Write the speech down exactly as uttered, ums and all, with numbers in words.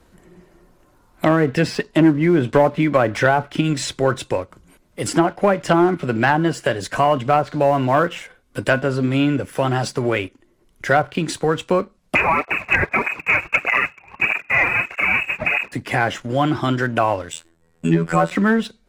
All right, this interview is brought to you by DraftKings Sportsbook. It's not quite time for the madness that is college basketball in March, but that doesn't mean the fun has to wait. DraftKings Sportsbook to cash one hundred dollars. New customers,